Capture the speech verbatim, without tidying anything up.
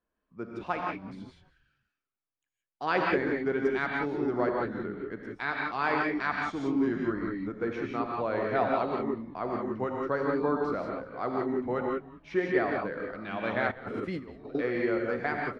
the Titans, I think that it's absolutely the right thing to do. It's ab I absolutely agree that they should not play. Hell, I wouldn't. I wouldn't put Traylon Burks out there. I wouldn't put Chig out there. And now they have to field a. Uh, they have to